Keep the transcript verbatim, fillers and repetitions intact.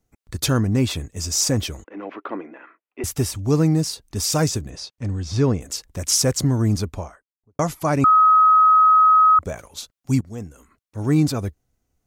Determination is essential in overcoming them. It's this willingness, decisiveness, and resilience that sets Marines apart. Our fighting battles, we win them. Marines are the